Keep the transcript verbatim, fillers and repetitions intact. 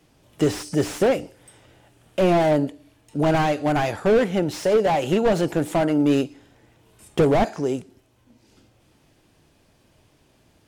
this this thing. And when I when I heard him say that, he wasn't confronting me directly.